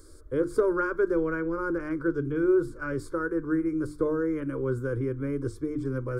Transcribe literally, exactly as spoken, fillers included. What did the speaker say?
It's so rapid that when I went on to anchor the news, I started reading the story, and it was that he had made the speech, and then by the